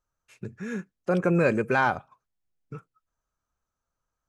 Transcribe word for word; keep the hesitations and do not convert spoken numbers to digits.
ต้นกำเนิดหรือเปล่า